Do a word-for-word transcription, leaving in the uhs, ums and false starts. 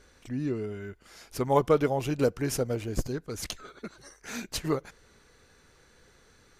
Lui, euh, ça m'aurait pas dérangé de l'appeler Sa Majesté, parce que, tu vois...